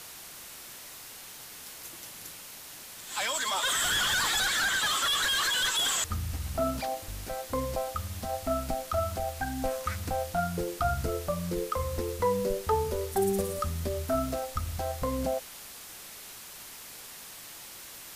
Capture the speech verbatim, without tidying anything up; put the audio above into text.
哎呦我的妈！